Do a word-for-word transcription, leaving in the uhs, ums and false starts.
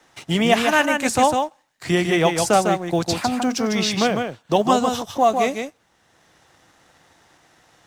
이미 하나님께서 그에게 역사하고 있고 창조주이심을 너무나도 확고하게